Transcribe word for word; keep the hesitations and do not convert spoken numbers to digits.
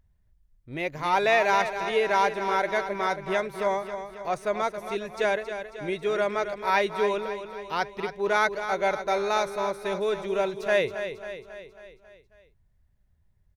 मेघालय राष्ट्रीय राजमार्गक माध्यमसँ असमक सिलचर, मिजोरमक आइजोल आ त्रिपुराक अगरतला सँ सेहो जुड़ल छै।